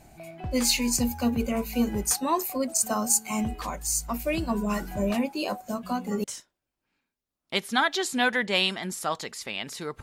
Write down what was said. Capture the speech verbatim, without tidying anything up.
The streets of Cavite are filled with small food stalls and carts, offering a wide variety of local delicacies. It's not just Notre Dame and Celtics fans who are